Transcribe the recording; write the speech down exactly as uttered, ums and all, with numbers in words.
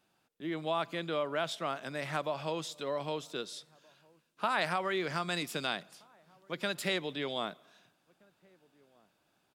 You can walk into a restaurant and they have a host or a hostess. Hi, how are you? How many tonight? What kind of table do you want?